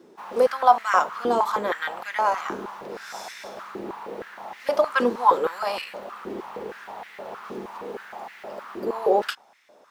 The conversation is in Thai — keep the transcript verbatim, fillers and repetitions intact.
ไม่ต้องลำบากเพื่อเราขนาดนั้นก็ได้อะไม่ต้องเป็นห่วงนะเว้ยกูโอเค